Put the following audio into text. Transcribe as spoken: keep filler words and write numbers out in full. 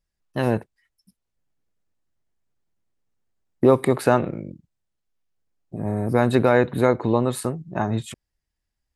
Evet. Yok yok sen e, bence gayet güzel kullanırsın. Yani hiç